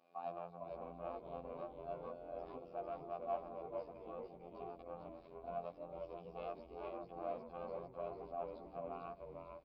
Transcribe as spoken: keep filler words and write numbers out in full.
selbst die Hilfspreise aufzuvermarkten.